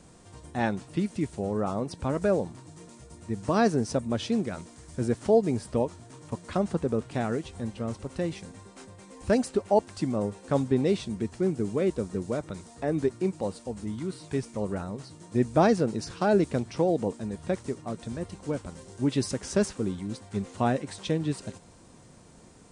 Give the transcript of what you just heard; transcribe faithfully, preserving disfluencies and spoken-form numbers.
and fifty-four rounds Parabellum. The Bison submachine gun has a folding stock for comfortable carriage and transportation. Thanks to optimal combination between the weight of the weapon and the impulse of the used pistol rounds, the Bison is highly controllable and effective automatic weapon, which is successfully used in fire exchanges at